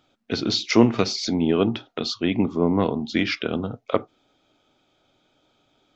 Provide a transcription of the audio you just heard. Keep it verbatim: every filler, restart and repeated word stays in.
Es ist schon faszinierend, dass Regenwürmer und Seesterne ab